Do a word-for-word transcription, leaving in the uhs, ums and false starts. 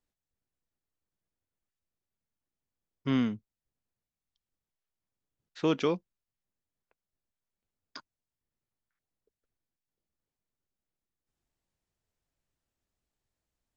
हम्म। सोचो।